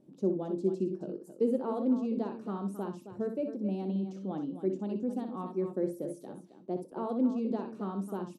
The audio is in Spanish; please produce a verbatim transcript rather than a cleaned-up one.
to one to two coats. Visit oliveandjune.com slash perfectmanny20 for twenty percent off your first system. That's oliveandjune.com slash